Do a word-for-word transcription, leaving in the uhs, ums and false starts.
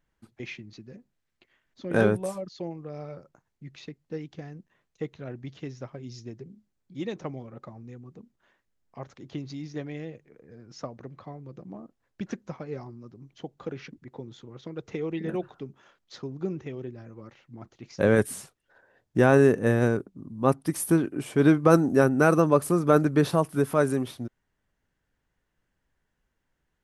beşinci de. Sonra Evet. yıllar sonra yüksekteyken tekrar bir kez daha izledim. Yine tam olarak anlayamadım. Artık ikinciyi izlemeye e, sabrım kalmadı ama bir tık daha iyi anladım. Çok karışık bir konusu var. Sonra teorileri okudum. Çılgın teoriler var Matrix'le ilgili. Evet. Yani e, Matrix'te şöyle bir ben yani nereden baksanız ben de beş altı defa izlemiştim.